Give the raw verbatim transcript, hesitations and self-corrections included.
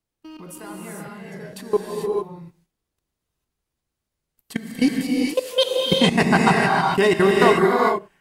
What's down here? Two of them. Two feet. Okay, here we go.